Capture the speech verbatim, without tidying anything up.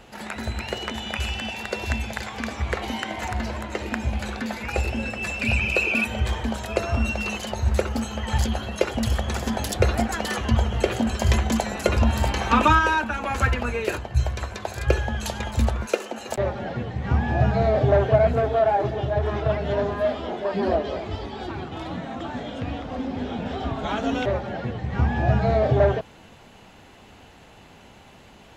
लवकर